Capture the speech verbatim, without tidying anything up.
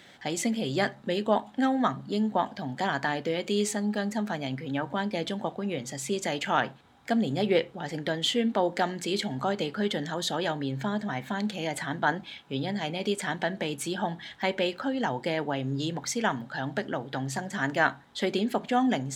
喺星期一，美國、歐盟、英國同加拿大對一啲新疆侵犯人權有關嘅中國官員實施制裁。今年一月，華盛頓宣布禁止從該地區進口所有棉花同埋番茄嘅產品，原因係呢啲產品被指控係被拘留嘅維吾爾穆斯林強迫勞動生產㗎。瑞典服裝零